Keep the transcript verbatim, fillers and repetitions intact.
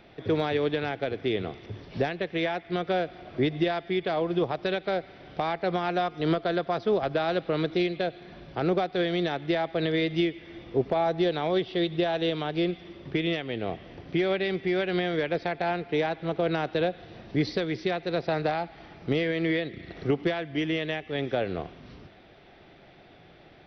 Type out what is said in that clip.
එතුමා යෝජනා කර තියෙනවා. දැනට ක්‍රියාත්මක විද්‍යාපීඨ අවුරුදු හතරක පාඨමාලාවක් නිම කළ පසු අදාළ ප්‍රමිතීන්ට අනුගත වෙමින් අධ්‍යාපනවේදී උපාධිය නව විශ්වවිද්‍යාලයේ මගින් පිරිනැමෙනවා. පියවරෙන් පියවර මෙම වැඩසටහන් ක්‍රියාත්මක වන අතර විශ්ව විසිහතර සඳහා මේ වෙනුවෙන් රුපියල් බිලියනයක් වෙන් කරනවා.